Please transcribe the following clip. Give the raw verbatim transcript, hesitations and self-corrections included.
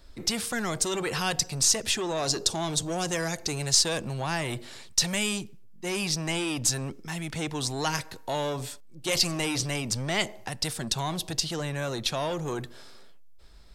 different, or it's a little bit hard to conceptualise at times why they're acting in a certain way. To me, these needs and maybe people's lack of getting these needs met at different times, particularly in early childhood,